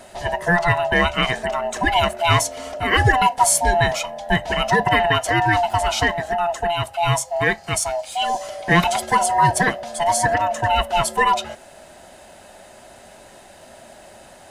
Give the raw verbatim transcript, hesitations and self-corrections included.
So the current level by at one hundred twenty F P S, and I'm going to make this slow motion. But when I drop it into my timer, because I shot one hundred twenty F P S, not S N Q, and it just plays in real time. So this is one hundred twenty F P S footage.